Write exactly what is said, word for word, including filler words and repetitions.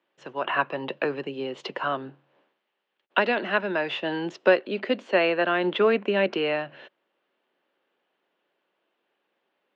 of what happened over the years to come. I don't have emotions, but you could say that I enjoyed the idea